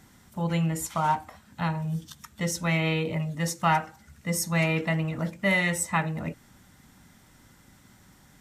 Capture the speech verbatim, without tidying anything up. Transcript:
folding this flap um, this way and this flap this way, bending it like this, having it like